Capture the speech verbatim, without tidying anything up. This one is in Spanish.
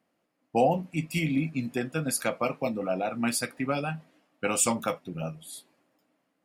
Bond y Tilly intentan escapar cuando la alarma es activada, pero son capturados.